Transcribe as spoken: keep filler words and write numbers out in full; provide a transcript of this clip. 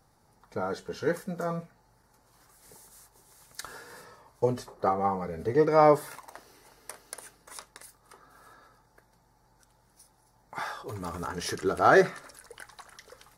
gleich beschriften dann. Und da machen wir den Deckel drauf. Und machen eine Schüttlerei.